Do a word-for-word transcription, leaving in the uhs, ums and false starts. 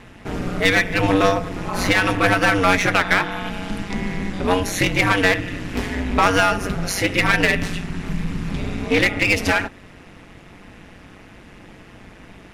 এই ব্যাগটির মূল্য ছিয়ানব্বই হাজার নয়শো টাকা এবং CT hundred Bajaj CT hundred electric start